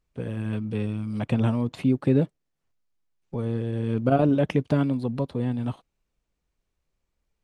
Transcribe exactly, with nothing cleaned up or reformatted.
ب- بالمكان اللي هنقعد فيه وكده. وبقى الأكل بتاعنا نظبطه يعني، ناخد